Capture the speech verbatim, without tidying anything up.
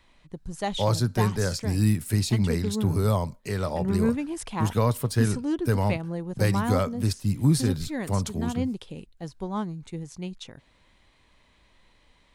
Også den der snedige phishing-mails, du hører om eller oplever. Du skal også fortælle dem om, hvad de gør, hvis de udsættes for en trussel.